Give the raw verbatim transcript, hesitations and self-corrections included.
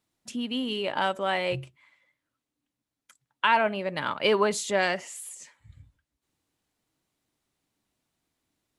T V of like, I don't even know. It was just